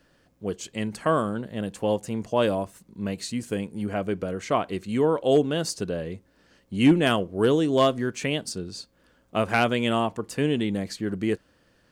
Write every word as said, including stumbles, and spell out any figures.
which in turn, in a twelve-team playoff, makes you think you have a better shot. If you're Ole Miss today, you now really love your chances of having an opportunity next year to be a